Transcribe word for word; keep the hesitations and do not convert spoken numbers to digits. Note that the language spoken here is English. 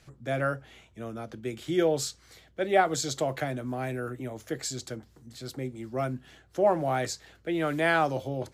better, you know, not the big heels. But yeah, it was just all kind of minor, you know, fixes to just make me run form-wise. But, you know, now the whole